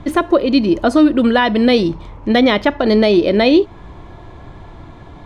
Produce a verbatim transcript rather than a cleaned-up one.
sappo e ɗiɗi a sowi ɗum laabi nayyi daña capanɗe nayyi e nayyi